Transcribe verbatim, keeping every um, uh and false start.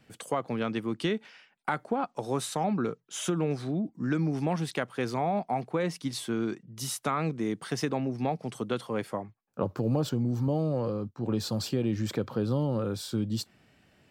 trois qu'on vient d'évoquer. À quoi ressemble, selon vous, le mouvement jusqu'à présent ? En quoi est-ce qu'il se distingue des précédents mouvements contre d'autres réformes ? Alors pour moi, ce mouvement, pour l'essentiel et jusqu'à présent, se distingue